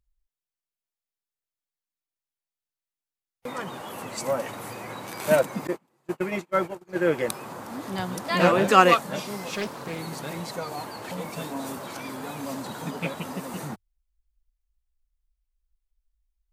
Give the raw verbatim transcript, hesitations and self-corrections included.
Right. Now, do, do we need to go? What we're going to do again? No, no, no we've got it. Shake things, these go up into the young ones.